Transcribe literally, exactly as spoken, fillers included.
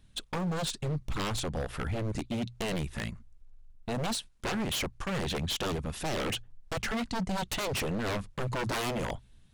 It's almost impossible for him to eat anything. And this very surprising state of affairs attracted the attention of Uncle Daniel.